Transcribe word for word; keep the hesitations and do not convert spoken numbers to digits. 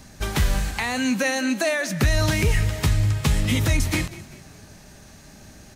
And then there's Billy. He thinks people